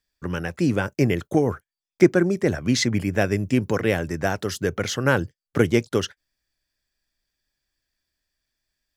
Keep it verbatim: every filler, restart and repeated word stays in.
forma nativa en el Core, que permite la visibilidad en tiempo real de datos de personal, proyectos